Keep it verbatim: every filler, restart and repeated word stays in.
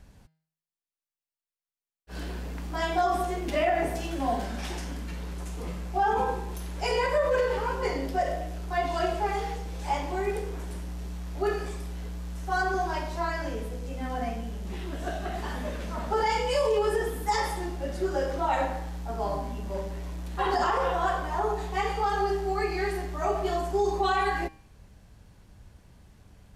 My most embarrassing moment. Well, it never would have happened, but my boyfriend, Edward, wouldn't fondle my Charlies, if you know what I mean. But I knew he was obsessed with Petula Clark, of all people. And I thought, well, anyone with four years of parochial school choir